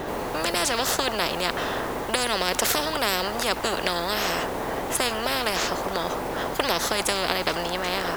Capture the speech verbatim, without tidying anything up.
ไม่แน่ใจว่าคืนไหนเนี่ยเดินออกมาจะเข้าห้องน้ำเหยียบอึน้องอะค่ะเซ็งมากเลยค่ะคุณหมอคุณหมอเคยเจออะไรแบบนี้ไหมอะคะ